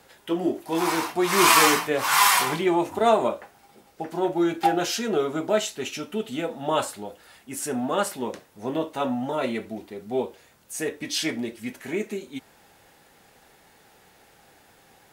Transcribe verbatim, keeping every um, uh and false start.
Тому, коли ви поюзаєте вліво-вправо, попробуєте на шину, і ви бачите, що тут є масло. І це масло, воно там має бути, бо це підшипник відкритий.